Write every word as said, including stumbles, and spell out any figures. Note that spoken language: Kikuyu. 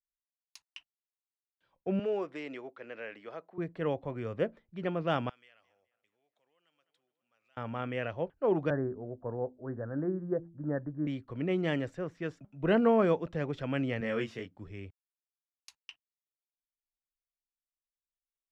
Umuthi ni gukenererio hakuhi kiroko giothe nginya mathaa ma miaraho ma miaraho no urugari ugukorwo wigananirie nginya digrii ikumi na inyanya Celsius. Mbura noyo utegucamania nayo ica ikuhi.